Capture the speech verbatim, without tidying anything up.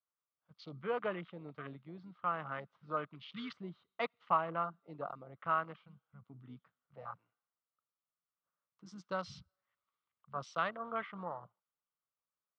Zur bürgerlichen und religiösen Freiheit sollten schließlich Eckpfeiler in der amerikanischen Republik werden. Das ist das, was sein Engagement